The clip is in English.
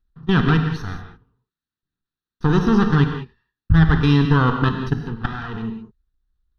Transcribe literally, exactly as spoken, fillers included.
Yeah, like you said. So this isn't like propaganda meant to divide and